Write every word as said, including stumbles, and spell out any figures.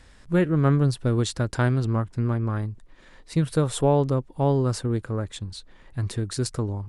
great remembrance by which that time is marked in my mind, seems to have swallowed up all lesser recollections, and to exist alone.